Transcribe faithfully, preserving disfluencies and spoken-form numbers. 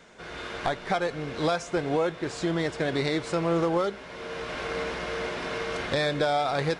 I cut it in less than wood, assuming it's going to behave similar to the wood. And uh, I hit